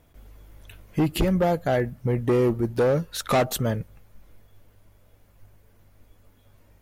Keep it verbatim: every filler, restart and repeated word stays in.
He came back at midday with the Scotsman.